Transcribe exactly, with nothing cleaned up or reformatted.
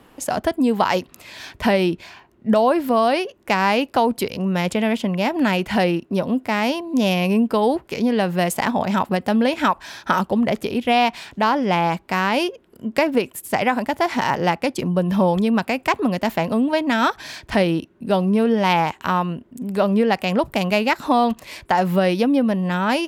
sở thích như vậy. Thì đối với cái câu chuyện mà generation gap này thì những cái nhà nghiên cứu kiểu như là về xã hội học, về tâm lý học, họ cũng đã chỉ ra đó là cái cái việc xảy ra khoảng cách thế hệ là cái chuyện bình thường, nhưng mà cái cách mà người ta phản ứng với nó thì gần như là um, gần như là càng lúc càng gay gắt hơn. Tại vì giống như mình nói,